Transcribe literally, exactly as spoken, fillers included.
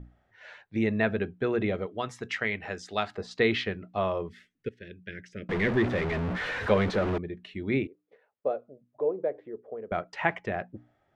the inevitability of it once the train has left the station of the Fed backstopping everything and going to unlimited Q E. But going back to your point about tech debt,